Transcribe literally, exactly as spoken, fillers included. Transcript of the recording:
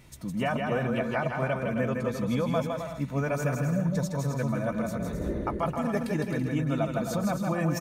Estudiar, poder viajar, poder aprender otros idiomas y poder hacer muchas cosas de manera personal. A partir de aquí, dependiendo de la persona, pueden